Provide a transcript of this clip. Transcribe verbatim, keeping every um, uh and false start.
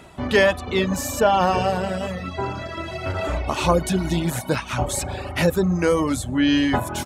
Get inside. Hard to leave the house. Heaven knows we've tried.